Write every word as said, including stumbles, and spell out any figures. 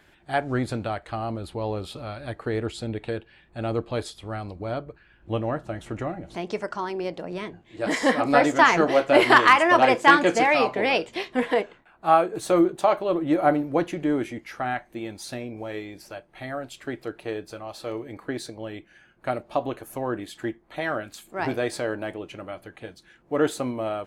at Reason dot com, as well as uh, at Creator Syndicate and other places around the web. Lenore, thanks for joining us. Thank you for calling me a doyen. Yes, I'm not even time. sure what that means. I don't know, but, but it sounds very great. Right. Uh, so talk a little, you, I mean, what you do is you track the insane ways that parents treat their kids, and also increasingly kind of public authorities treat parents right. who they say are negligent about their kids. What are some uh,